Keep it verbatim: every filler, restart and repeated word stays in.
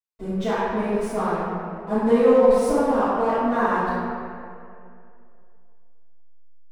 Then Jack made a sign, and they all sung out like mad.